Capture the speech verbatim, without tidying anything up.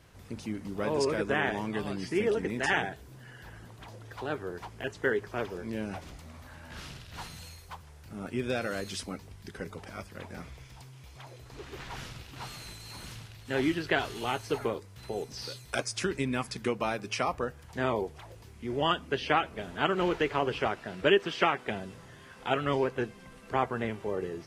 I think you, you ride oh, this guy a little that. longer oh, than you see, think look you need at that. to. Clever. That's very clever. Yeah. Uh, either that or I just went the critical path right now. No, you just got lots of bo bolts. That's true. Enough to go buy the chopper. No. You want the shotgun. I don't know what they call the shotgun, but it's a shotgun. I don't know what the proper name for it is.